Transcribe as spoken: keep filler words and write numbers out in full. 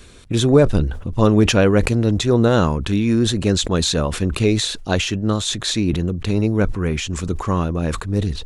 It is a weapon upon which I reckoned until now to use against myself in case I should not succeed in obtaining reparation for the crime I have committed.